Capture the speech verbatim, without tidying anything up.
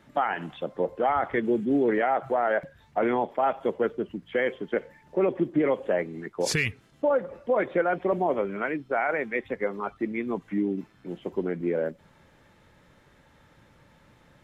pancia proprio, ah che goduria, ah qua abbiamo fatto questo successo, cioè quello più pirotecnico. Sì. Poi, poi c'è l'altro modo di analizzare invece che è un attimino più, non so come dire,